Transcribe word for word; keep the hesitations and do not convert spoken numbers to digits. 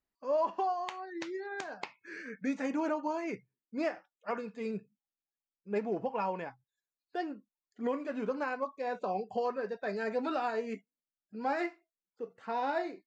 โอ้ยเหี้ยดีใจด้วยนะเว้ยเนี่ยเอาจริงๆในหมู่พวกเราเนี่ยเต้นลุ้นกันอยู่ตั้งนานว่าแกสองคนจะแต่งงานกันเมื่อไหร่เห็นไหมสุดท้าย